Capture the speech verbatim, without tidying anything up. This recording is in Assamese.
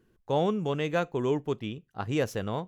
কৌন বনেগা কড়ৌৰপতি আহি আছে ন